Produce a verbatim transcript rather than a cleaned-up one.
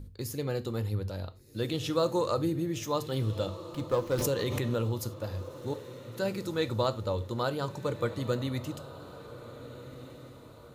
इसलिए मैंने तुम्हें नहीं बताया। लेकिन शिवा को अभी भी विश्वास नहीं होता कि प्रोफेसर एक क्रिमिनल हो सकता है। वो कहता है कि तुम एक बात बताओ, तुम्हारी आंखों पर पट्टी बंधी हुई थी